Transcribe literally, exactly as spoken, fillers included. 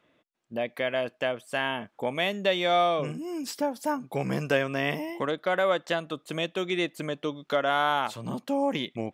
だからスタッフさん、ごめんだよ。うん、スタッフさん、ごめんだよね。これからはちゃんと爪研ぎで爪研ぐから。その通り。もう